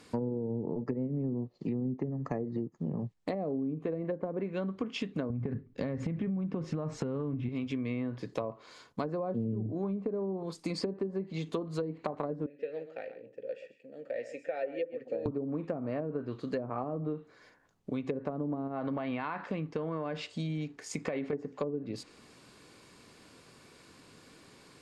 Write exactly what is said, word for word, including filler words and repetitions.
O, o Grêmio e o Inter não caem de jeito nenhum. É, o Inter ainda tá brigando por título, né? O Inter é sempre muita oscilação de rendimento e tal. Mas eu acho Sim. que o Inter, eu tenho certeza que de todos aí que tá atrás do Inter não cai. O Inter acho que não cai. Se cair é porque é. deu muita merda, deu tudo errado. O Inter tá numa, numa nhaca, então eu acho que se cair vai ser por causa disso.